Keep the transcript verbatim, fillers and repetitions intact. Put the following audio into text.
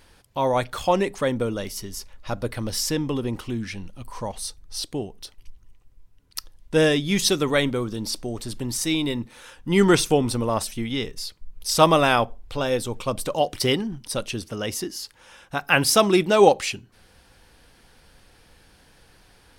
Our iconic rainbow laces have become a symbol of inclusion across sport. The use of the rainbow within sport has been seen in numerous forms in the last few years. Some allow players or clubs to opt in, such as the laces, and some leave no option.